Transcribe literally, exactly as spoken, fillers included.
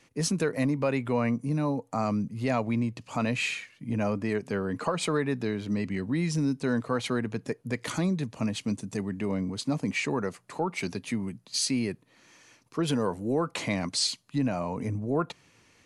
isn't there anybody going, you know, um, yeah, we need to punish, you know, they're, they're incarcerated. There's maybe a reason that they're incarcerated, but the, the kind of punishment that they were doing was nothing short of torture that you would see at prisoner of war camps, you know, in war.